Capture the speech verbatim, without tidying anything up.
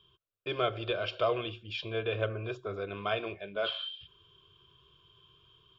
Immer wieder erstaunlich, wie schnell der Herr Minister seine Meinung ändert.